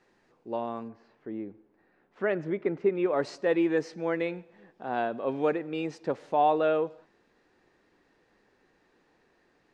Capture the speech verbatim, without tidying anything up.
longs for you. Friends, we continue our study this morning um, of what it means to follow